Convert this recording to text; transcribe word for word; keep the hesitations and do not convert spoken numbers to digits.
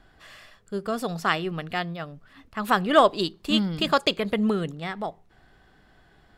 คือก็สงสัยอยู่เหมือนกันอย่างทางฝั่งยุโรปอีกที่ที่เขาติดกันเป็นหมื่นเงี้ยบอก